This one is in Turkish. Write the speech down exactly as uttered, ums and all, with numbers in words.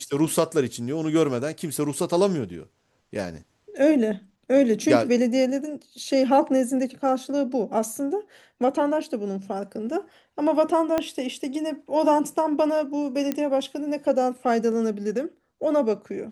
işte ruhsatlar için diyor. Onu görmeden kimse ruhsat alamıyor diyor. Yani. Öyle. Öyle. Çünkü Ya belediyelerin şey halk nezdindeki karşılığı bu. Aslında vatandaş da bunun farkında. Ama vatandaş da işte yine o rantıdan bana bu belediye başkanı ne kadar faydalanabilirim ona bakıyor.